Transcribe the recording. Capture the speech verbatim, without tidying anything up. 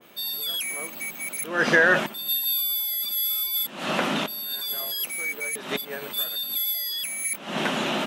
Do our share. And I'll show you guys the end product.